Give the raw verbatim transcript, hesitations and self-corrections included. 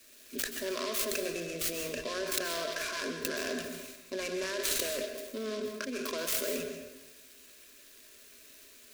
because I'm also going to be using Orifel cotton thread, and I matched it mm, pretty closely.